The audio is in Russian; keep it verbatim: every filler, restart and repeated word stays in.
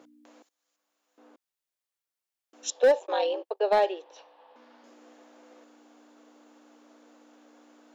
Что с моим поговорить?